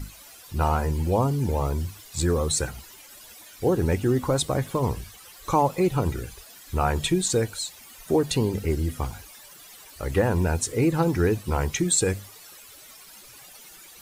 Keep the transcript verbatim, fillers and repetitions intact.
nine one one zero seven. Or to make your request by phone, call eight hundred, nine two six, one four eight five. Again, that's eight hundred, nine two six,